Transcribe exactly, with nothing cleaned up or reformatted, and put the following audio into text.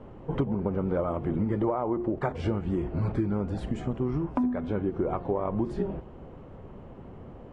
Tout le monde connaît Jamdel en pile. Nous avons ah oui pour quatre janvier. Nous sommes en discussion toujours. C'est quatre janvier que l'accord a abouti.